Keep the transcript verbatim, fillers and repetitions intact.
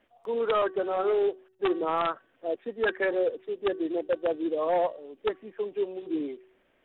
အခုတော့ကျွန်တော်တို့ဒီမှာဖြစ်ပြခဲ့တဲ့အဖြစ်အပျက်တွေနဲ့ပတ်သက်ပြီးတော့ပျက်စီးဆုံးရှုံးမှုတွေ